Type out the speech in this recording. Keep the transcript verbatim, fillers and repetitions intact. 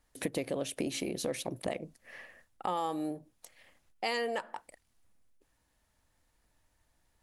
particular species or something. Um, and